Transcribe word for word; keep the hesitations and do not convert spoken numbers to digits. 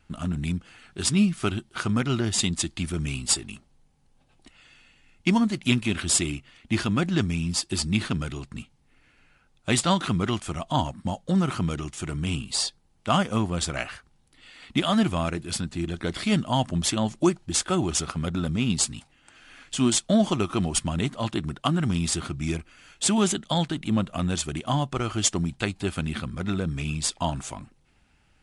anoniem, is nie vir gemiddelde sensitiewe mense nie. Iemand het een keer gesê, die gemiddelde mens is nie gemiddeld nie. Hy is dalk gemiddeld vir 'n aap, maar ondergemiddeld vir 'n mens. Daai ou was reg. Die ander waarheid is natuurlik dat geen aap homself ooit beskou as 'n gemiddelde mens nie. Soos ongelukke mos maar net altyd met ander mense gebeur, so is dit altyd iemand anders wat die aperige stomiteite van die gemiddelde mens aanvang.